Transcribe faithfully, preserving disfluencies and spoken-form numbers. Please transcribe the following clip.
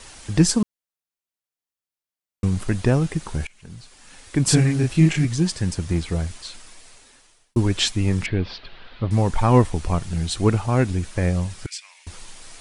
This allows room for delicate questions concerning the future existence of these rights, which the interest of more powerful partners would hardly fail to solve.